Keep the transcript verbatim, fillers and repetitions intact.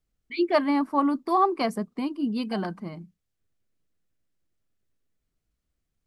नहीं कर रहे हैं फॉलो तो हम कह सकते हैं कि ये गलत है।